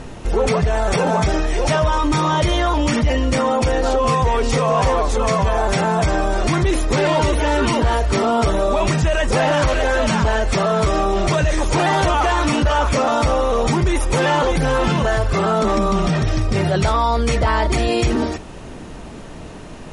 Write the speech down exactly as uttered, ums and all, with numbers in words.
Lonely daddy.